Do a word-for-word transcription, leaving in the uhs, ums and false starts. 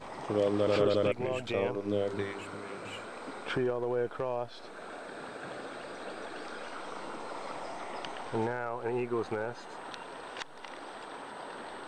Kurallar kanunlar değişmiş. Tree all the way across. And now an eagle's nest.